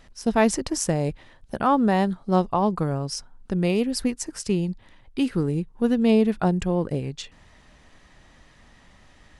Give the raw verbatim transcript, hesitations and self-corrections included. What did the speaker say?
Suffice it to say that all men love all girls, the maid of sweet sixteen equally with the maid of untold age.